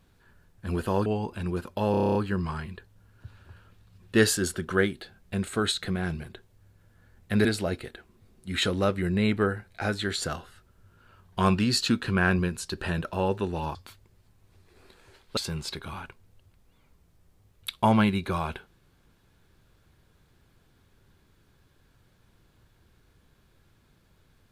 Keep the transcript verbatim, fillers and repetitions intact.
and with all your soul and with all your mind. This is the great and first commandment, and it is like it. You shall love your neighbor as yourself. On these two commandments depend all the law. Sins to God. Almighty God,